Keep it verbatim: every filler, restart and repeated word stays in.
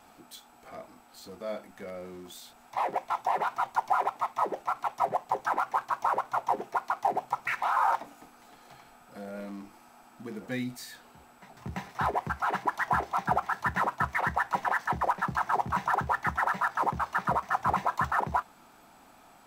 pattern. So that goes um, with a beat.